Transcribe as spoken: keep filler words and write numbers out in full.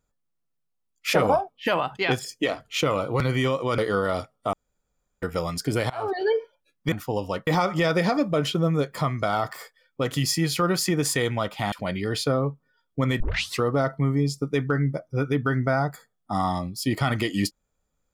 Showa. Showa, yeah. It's, yeah, Showa. One of the one of your uh, uh, villains, because they have oh, really? a handful of like they have yeah they have a bunch of them that come back. Like you see, sort of see the same like twenty or so when they do throwback movies that they bring ba- that they bring back. Um, so you kind of get used